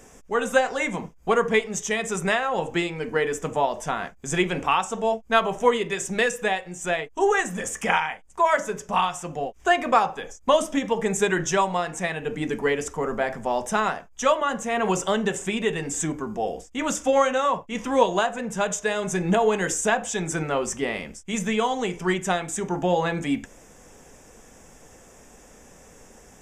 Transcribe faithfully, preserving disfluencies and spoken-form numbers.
Where does that leave him? What are Peyton's chances now of being the greatest of all time? Is it even possible? Now, before you dismiss that and say, who is this guy? Of course it's possible. Think about this. Most people consider Joe Montana to be the greatest quarterback of all time. Joe Montana was undefeated in Super Bowls. He was four and oh. He threw eleven touchdowns and no interceptions in those games. He's the only three-time Super Bowl M V P.